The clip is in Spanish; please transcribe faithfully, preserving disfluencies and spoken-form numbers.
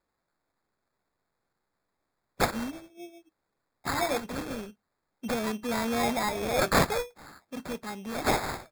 Ah, de ti. Del plano de la leche. ¿Y qué también?